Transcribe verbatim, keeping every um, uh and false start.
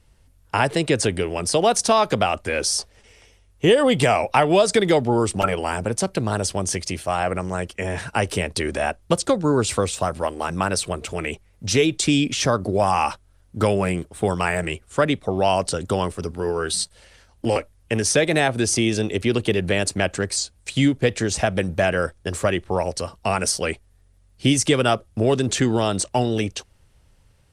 I think it's a good one. So let's talk about this. Here we go. I was going to go Brewers money line, but it's up to minus one sixty-five, and I'm like, eh, I can't do that. Let's go Brewers first five run line, minus one twenty. J T Chargois going for Miami. Freddie Peralta going for the Brewers. Look, in the second half of the season, if you look at advanced metrics, few pitchers have been better than Freddie Peralta, honestly. He's given up more than two runs only twice.